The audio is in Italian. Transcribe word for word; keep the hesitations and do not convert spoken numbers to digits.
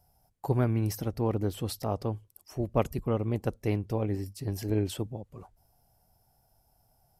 Come amministratore del suo stato, fu particolarmente attento alle esigenze del suo popolo.